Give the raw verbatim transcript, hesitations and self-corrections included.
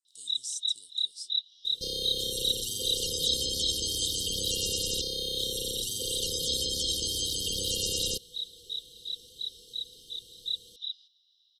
Dennis Zirkus.